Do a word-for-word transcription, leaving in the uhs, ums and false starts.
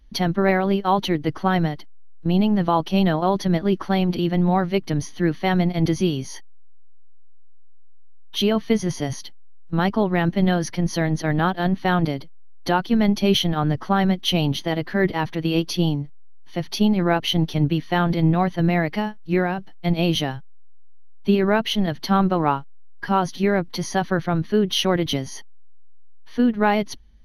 temporarily altered the climate, meaning the volcano ultimately claimed even more victims through famine and disease. Geophysicist Michael Rampanot's concerns are not unfounded. Documentation on the climate change that occurred after the eighteen fifteen eruption can be found in North America, Europe, and Asia. The eruption of Tambora caused Europe to suffer from food shortages. Food riots